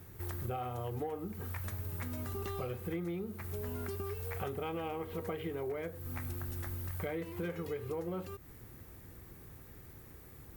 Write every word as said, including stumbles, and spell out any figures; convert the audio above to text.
del món per streaming entrant a la nostra pàgina web, que és w w w punt